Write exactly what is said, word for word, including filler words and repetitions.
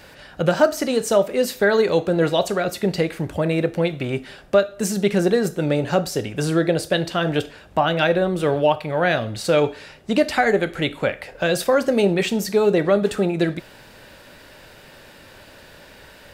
The hub city itself is fairly open. There's lots of routes you can take from point A to point B, but this is because it is the main hub city. This is where you're going to spend time just buying items or walking around, so you get tired of it pretty quick. Uh, as far as the main missions go, they run between either